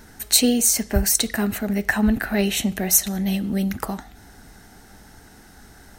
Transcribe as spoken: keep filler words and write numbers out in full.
Chi is supposed to come from the common Croatian personal name Vinko.